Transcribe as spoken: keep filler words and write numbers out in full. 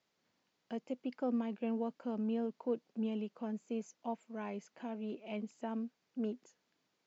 A typical migrant worker meal could merely consist of rice curry and some meat